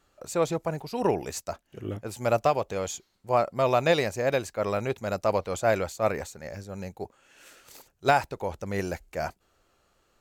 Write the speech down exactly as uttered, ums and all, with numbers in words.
se olisi jopa niin kuin surullista. Kyllä. Että jos meidän tavoite olisi, me ollaan neljänsiä edelliskaudella ja nyt meidän tavoite on säilyä sarjassa, niin eihän se ole niin kuin lähtökohta millekään.